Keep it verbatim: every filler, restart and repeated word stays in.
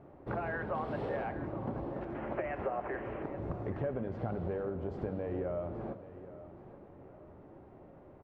Tires on the deck. Fans off here. And Kevin is kind of there just in a... Uh,